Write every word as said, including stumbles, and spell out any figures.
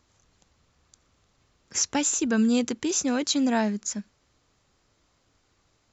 спасибо мне эта песня очень нравится